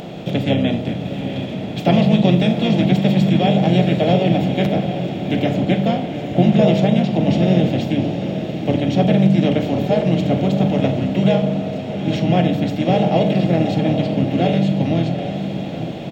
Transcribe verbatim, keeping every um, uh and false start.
especialmente. Estamos muy contentos de que este festival haya recalado en Azuqueca, de que Azuqueca cumpla dos años como sede del festivo, porque nos ha permitido reforzar nuestra apuesta por la cultura y sumar el festival a otros grandes eventos culturales como es